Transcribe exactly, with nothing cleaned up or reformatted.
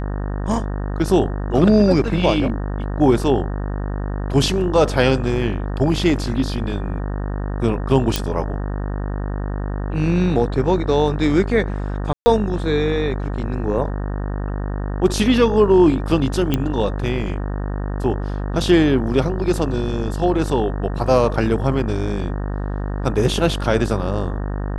그래서 너무 예쁜 거 아니야? 있고 해서 도심과 자연을 동시에 즐길 수 있는 그런, 그런 곳이더라고. 음, 뭐 대박이다. 근데 왜 이렇게 가까운 곳에 그렇게 있는 거야? 뭐 지리적으로 이- 그런 이점이 있는 것 같아. 그래서 사실 우리 한국에서는 서울에서 뭐 바다 가려고 하면은 한 네 시간씩 가야 되잖아.